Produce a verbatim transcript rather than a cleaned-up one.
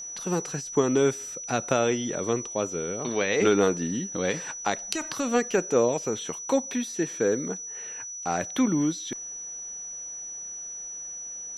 quatre-vingt-treize point neuf à Paris à vingt-trois heures, ouais. le lundi, ouais. à quatre-vingt-quatorze sur Campus F M, à Toulouse.